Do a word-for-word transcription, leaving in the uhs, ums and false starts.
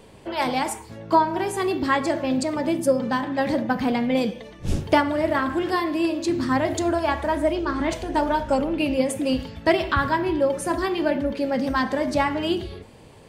मिळाल्यास काँग्रेस आणि भाजप यांच्यामध्ये जोरदार लढत बघायला मिळेल। त्यामुळे राहुल गांधी यांची भारत जोडो यात्रा जरी महाराष्ट्र दौरा करून गेली असली तरी आगामी लोकसभा निवडणुकीमध्ये मात्र ज्यावेळी